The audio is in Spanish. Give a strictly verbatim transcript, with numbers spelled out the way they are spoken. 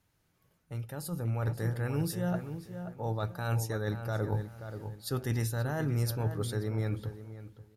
En caso de muerte, renuncia o vacancia del cargo, se utilizará el mismo procedimiento.